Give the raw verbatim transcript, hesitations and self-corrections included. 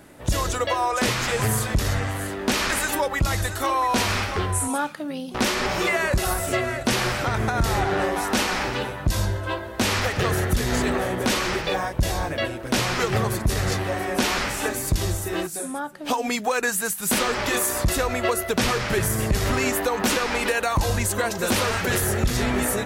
Children of all ages. This is what we like to call mockery. Yes. Pay close attention. Real close attention. Mockery. Homie, what is this, the circus? Tell me what's the purpose, and please don't tell me that I only scratched the surface.